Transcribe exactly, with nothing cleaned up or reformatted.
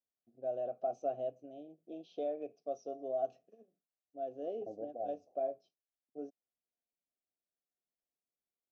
A galera passa reto e nem enxerga que tu passou do lado. Mas é É isso, né? verdade. Faz parte.